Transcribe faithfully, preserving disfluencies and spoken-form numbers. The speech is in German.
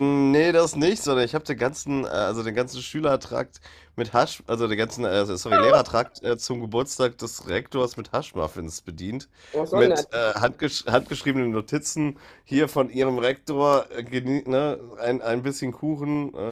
Nee, das nicht, sondern ich habe den ganzen, äh, also den ganzen Schülertrakt mit Hasch, also den ganzen, äh, sorry, Lehrertrakt äh, zum Geburtstag des Rektors mit Haschmuffins bedient. Was soll Mit das? äh, handgesch handgeschriebenen Notizen hier von ihrem Rektor, äh, genie- ne, ein, ein bisschen Kuchen, äh,